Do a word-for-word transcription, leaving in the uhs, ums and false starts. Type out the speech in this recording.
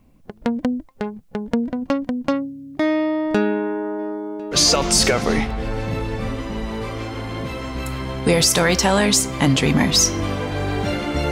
Self-discovery. We are storytellers and dreamers.